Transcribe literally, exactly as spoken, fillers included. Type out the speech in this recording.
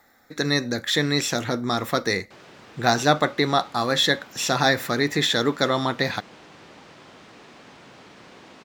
અને દક્ષિણની સરહદ મારફતે ગાઝા પટ્ટીમાં આવશ્યક સહાય ફરીથી શરૂ કરવા માટે